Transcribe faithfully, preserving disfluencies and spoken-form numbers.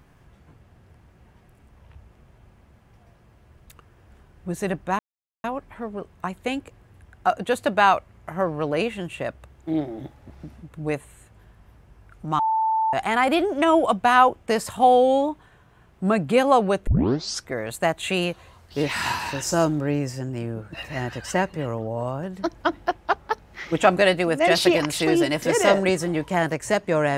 Was it about her, I think, uh, just about her relationship mm. with Mom. And I didn't know about this whole Megillah with the Oscars, that she, if for some reason you can't accept your award, which I'm going to do with Jessica and Susan, if for some reason you can't accept your